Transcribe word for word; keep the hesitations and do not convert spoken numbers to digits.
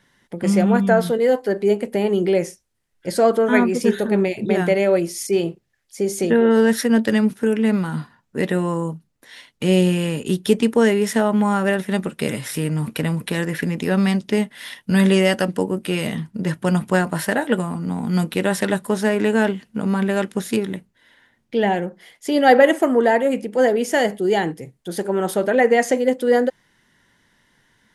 porque si vamos a Estados Mm, Unidos te piden que estén en inglés. Eso es otro ah, por requisito que eso, me, me ya. enteré hoy. Sí, sí, sí. Pero de ese no tenemos problema. Pero, eh, ¿y qué tipo de visa vamos a ver al final? Porque si nos queremos quedar definitivamente, no es la idea tampoco que después nos pueda pasar algo. No, no quiero hacer las cosas ilegal, lo más legal posible. Claro. Sí, no hay varios formularios y tipos de visa de estudiante. Entonces, como nosotros la idea es seguir estudiando,